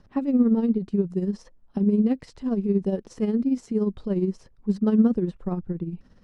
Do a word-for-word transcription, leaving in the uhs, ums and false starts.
Having reminded you of this, I may next tell you that Sandy Seal Place was my mother's property.